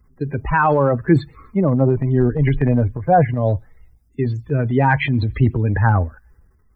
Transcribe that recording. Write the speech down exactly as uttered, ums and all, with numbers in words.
the, the power of, because, you know, another thing you're interested in as a professional is uh, the actions of people in power.